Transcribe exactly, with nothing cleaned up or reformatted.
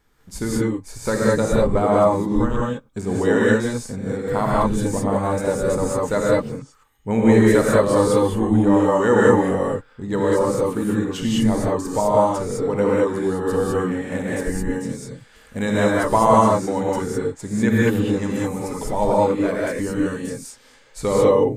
Two, to self-value blueprint is awareness and the accomplishments behind that self-acceptance. When we accept ourselves who we are, where we are, we give ourselves freedom to choose how to respond to whatever we're observing and experiencing. And then that response is going to significantly influence the quality of that experience. So